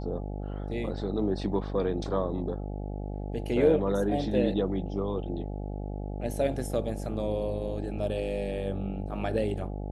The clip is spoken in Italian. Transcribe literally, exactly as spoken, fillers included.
Sì. Ma secondo me si può fare entrambe. Perché Cioè, io magari ci onestamente, dividiamo i giorni. onestamente stavo pensando di andare mm, a Madeira.